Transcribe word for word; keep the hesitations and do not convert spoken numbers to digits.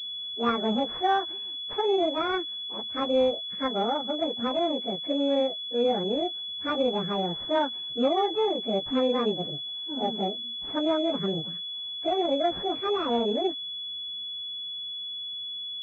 라고 해서 총리가 발의하고 혹은 다른 그 근무의원이 발의를 하여서 모든 그 장관들이 음. 그 서명을 합니다. 그러면 이것이 하나의